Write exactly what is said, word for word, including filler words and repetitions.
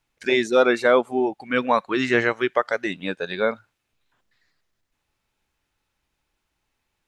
Três horas já eu vou comer alguma coisa e já já vou ir pra academia, tá ligado?